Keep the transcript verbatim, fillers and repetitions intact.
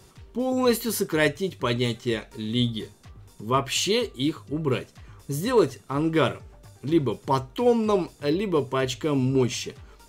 Полностью сократить понятие лиги. Вообще их убрать. Сделать ангар либо по тоннам, либо по очкам мощи.